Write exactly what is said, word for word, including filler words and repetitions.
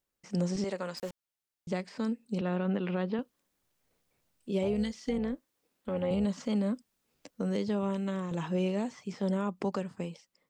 no sé si la conoces, Jackson y el ladrón del rayo. Y hay una escena, bueno, hay una escena donde ellos van a Las Vegas y sonaba Poker Face.